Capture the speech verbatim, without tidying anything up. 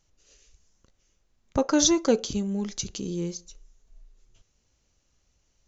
покажи какие мультики есть